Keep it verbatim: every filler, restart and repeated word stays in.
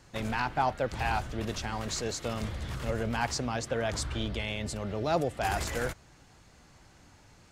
They map out their path through the challenge system in order to maximize their X P gains, in order to level faster.